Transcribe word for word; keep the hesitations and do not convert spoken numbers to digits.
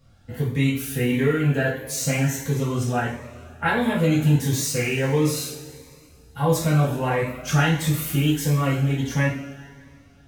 a big failure in that sense because I was like, I don't have anything to say. I was I was kind of like trying to fix and like maybe trying